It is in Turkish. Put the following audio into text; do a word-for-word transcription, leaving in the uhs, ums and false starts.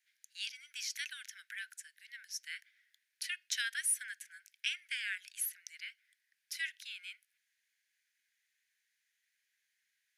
yerini dijital ortama bıraktığı günümüzde Türk çağdaş sanatının en değerli isimleri Türkiye'nin